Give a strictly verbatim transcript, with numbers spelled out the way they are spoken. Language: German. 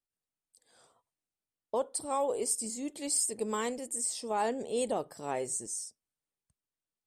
Ottrau ist die südlichste Gemeinde des Schwalm-Eder-Kreises.